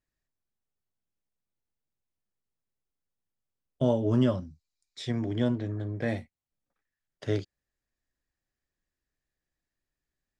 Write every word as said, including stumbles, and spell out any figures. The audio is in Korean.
어, 오 년. 지금 오 년 됐는데 되게